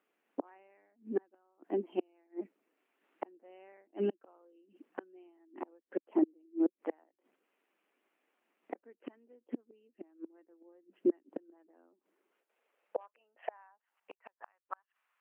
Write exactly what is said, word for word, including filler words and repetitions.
wire, metal, and hair, and there in the gully, a man I was pretending was dead. I pretended to leave him where the woods met the meadow, walking fast because I had left